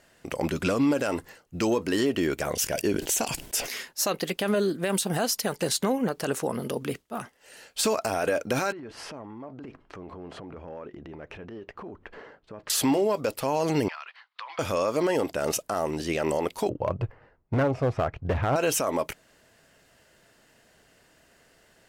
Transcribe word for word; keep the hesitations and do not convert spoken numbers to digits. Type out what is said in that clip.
Om du glömmer den, då blir du ju ganska utsatt. Samtidigt kan väl vem som helst egentligen sno den här telefonen då och blippa? Så är det. Det här är ju samma blippfunktion som du har i dina kreditkort. Så att små betalningar, de behöver man ju inte ens ange någon kod. Men som sagt, det här är samma